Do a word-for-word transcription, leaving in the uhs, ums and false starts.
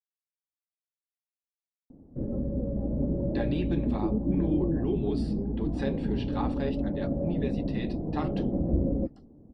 Daneben war Uno Lomus Dozent für Strafrecht an der Universität Tartu.